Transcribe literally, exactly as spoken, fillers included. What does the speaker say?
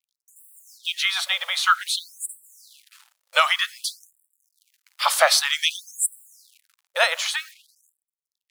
Did Jesus need to be circumcised? No, he didn't. How fascinating. Isn't that interesting?